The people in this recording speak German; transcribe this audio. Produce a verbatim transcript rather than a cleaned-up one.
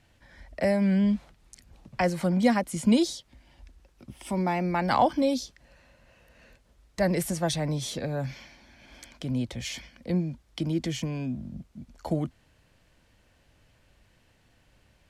Ähm, also von mir hat sie es nicht, von meinem Mann auch nicht. Dann ist es wahrscheinlich äh, genetisch, im genetischen Code